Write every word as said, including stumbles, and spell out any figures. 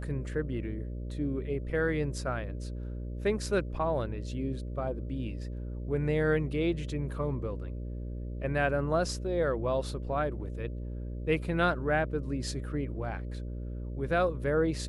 contributor to apiarian science, thinks that pollen is used by the bees when they are engaged in comb building, and that unless they are well supplied with it, they cannot rapidly secrete wax without very